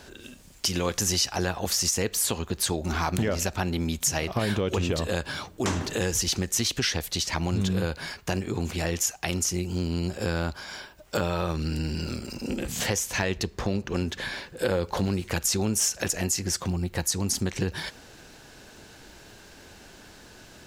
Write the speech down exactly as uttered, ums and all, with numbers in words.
die Leute sich alle auf sich selbst zurückgezogen haben in ja. dieser Pandemiezeit Eindeutig, und, ja. äh, und äh, sich mit sich beschäftigt haben und mhm. äh, dann irgendwie als einzigen äh, ähm, Festhaltepunkt und äh, Kommunikations, als einziges Kommunikationsmittel